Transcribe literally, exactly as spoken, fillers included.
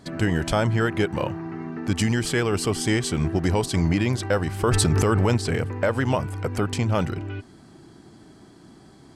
during your time here at Gitmo. The Junior Sailor Association will be hosting meetings every first and third Wednesday of every month at thirteen hundred.